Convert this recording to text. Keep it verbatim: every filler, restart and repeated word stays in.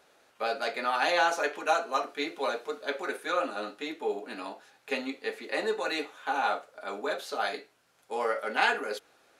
But like, you know, I ask, I put out a lot of people, I put I put a feeling on people, you know, can you, if you, anybody have a website or an address